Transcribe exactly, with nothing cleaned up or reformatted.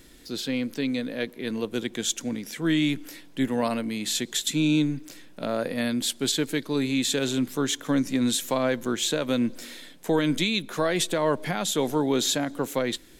It's the same thing in, in Leviticus twenty-three, Deuteronomy sixteen, uh, and specifically he says in First Corinthians five, verse seven, "For indeed Christ our Passover was sacrificed